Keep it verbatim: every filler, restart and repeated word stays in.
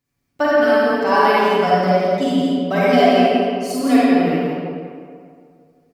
ಇಪ್ಪತ್ನಾಲ್ಕು ಕಾಲಡಿ ಬಂದಡಿಕ್ಕಿ ಬಳ್ಳಲೆಯು ಸೂರಟುಗಳು